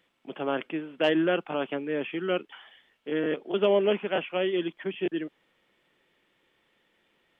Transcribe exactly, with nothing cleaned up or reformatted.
mütemerkiz değiller, parakende yaşıyorlar. E, o zamanlar ki Kaşgar'ya eli köç edilmiş